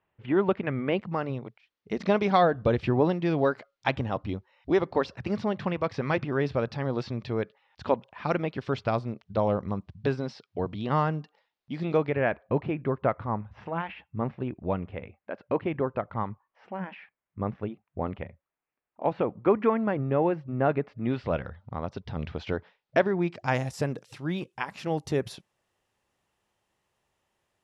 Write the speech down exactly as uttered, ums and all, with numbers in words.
If you're looking to make money, which it's going to be hard, but if you're willing to do the work, I can help you. We have a course. I think it's only twenty bucks. It might be raised by the time you're listening to it. It's called How to Make Your First one thousand dollars a Month Business or Beyond. You can go get it at okdork.com slash monthly 1K. That's okdork.com slash monthly 1K. Also, go join my Noah's Nuggets newsletter. Wow, that's a tongue twister. Every week, I send three actionable tips